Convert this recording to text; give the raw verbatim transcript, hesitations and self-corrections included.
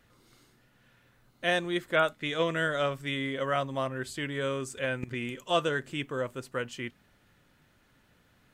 And we've got the owner of the Around the Monitor Studios and the other keeper of the spreadsheet.